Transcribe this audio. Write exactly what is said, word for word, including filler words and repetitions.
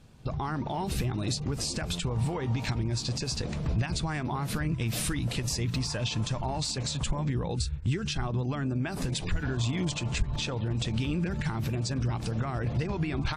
To arm all families with steps to avoid becoming a statistic. That's why I'm offering a free kid safety session to all six to twelve-year-olds. Your child will learn the methods predators use to trick children to gain their confidence and drop their guard. They will be empowered